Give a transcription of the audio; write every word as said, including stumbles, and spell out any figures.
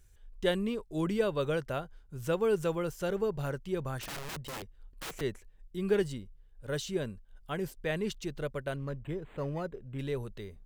त्यांनी ओडिया वगळता जवळजवळ सर्व भारतीय भाषांमध्ये तसेच इंग्रजी, रशियन आणि स्पॅनिश चित्रपटांमध्ये संवाद दिले होते.